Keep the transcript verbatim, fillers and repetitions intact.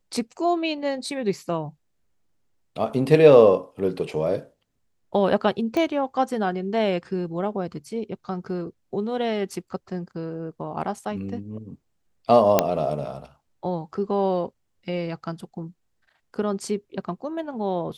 집 꾸미는 취미도 있어. 아, 인테리어를 또 좋아해? 어, 약간 인테리어까지는 아닌데, 그 뭐라고 해야 되지? 약간 그 오늘의 집 같은 그거 알아 사이트? 음. 아, 어, 알아, 알아, 알아. 어, 그거에 약간 조금 그런 집 약간 꾸미는 거